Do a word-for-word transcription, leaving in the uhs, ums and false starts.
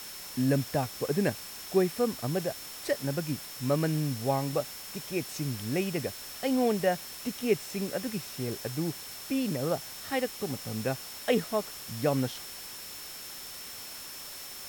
ꯂꯝꯇꯥꯛꯄ ꯑꯗꯨꯅ ꯀꯣꯏꯐꯝ ꯑꯃꯗ ꯆꯠꯅꯕꯒꯤ ꯃꯃꯟ ꯋꯥꯡꯕ ꯇꯤꯀꯦꯠꯁꯤꯡ ꯂꯩꯔꯒ ꯑꯩꯉꯣꯟꯗ ꯇꯤꯀꯦꯠꯁꯤꯡ ꯑꯗꯨꯒꯤ ꯁꯦꯜ ꯑꯗꯨ ꯄꯤꯅꯕ ꯍꯥꯏꯔꯛꯄ ꯃꯇꯝꯗ ꯑꯩꯍꯥꯛ ꯌꯥꯝꯅ ꯁꯥꯎꯈꯤ ꯫